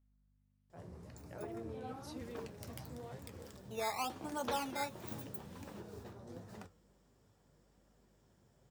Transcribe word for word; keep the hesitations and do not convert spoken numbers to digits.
Ya aslında ben de